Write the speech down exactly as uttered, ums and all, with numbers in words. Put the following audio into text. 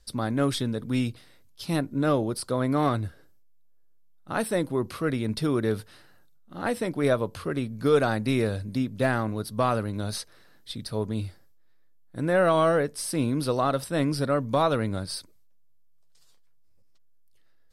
It's my notion that we can't know what's going on. I think we're pretty intuitive. I think we have a pretty good idea deep down what's bothering us, she told me. And there are, it seems, a lot of things that are bothering us.